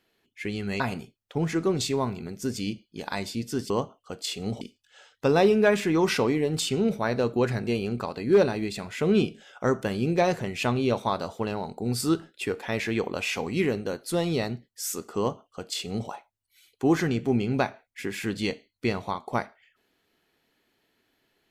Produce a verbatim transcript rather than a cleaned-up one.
是因为爱你，同时更希望你们自己也爱惜自己和情怀。本来应该是有手艺人情怀的国产电影搞得越来越像生意，而本应该很商业化的互联网公司却开始有了手艺人的钻研、死磕和情怀。不是你不明白，是世界变化快。